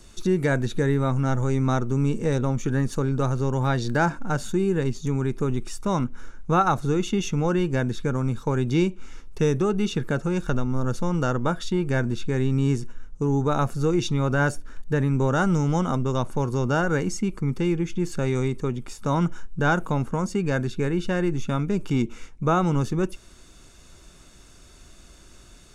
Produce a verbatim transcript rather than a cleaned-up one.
گردشگری و هنرهای مردمی اعلام شدن سال دو هزار و هجده از سوی رئیس جمهوری تاجیکستان و افزایش شمار گردشگران خارجی، تعداد شرکت‌های خدمات رسان در بخش گردشگری نیز رو به افزایش نموده است. در این باره نومان عبدالغفارزاده رئیس کمیته رشد سیاحی تاجیکستان در کنفرانس گردشگری شهر دوشنبه که به مناسبت